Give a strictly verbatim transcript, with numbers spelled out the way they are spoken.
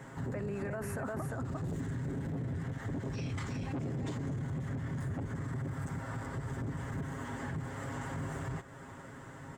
peligroso.